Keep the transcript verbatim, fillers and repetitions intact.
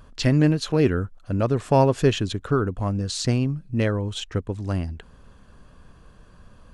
Ten minutes later, another fall of fishes occurred upon this same narrow strip of land.